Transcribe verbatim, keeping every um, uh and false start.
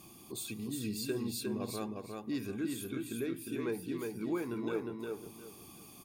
Uṣeggi lisan-is merra, idles tutlayt timagit d wayen-nniḍen.